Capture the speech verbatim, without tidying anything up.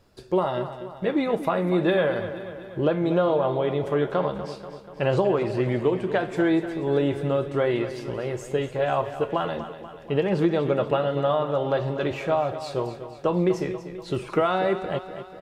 Plan, maybe you'll find me there. Let me know, I'm waiting for your comments. And as always, if you go to capture it, leave no trace. Let's take care of the planet. In the next video I'm gonna plan another legendary shot, so don't miss it. Subscribe and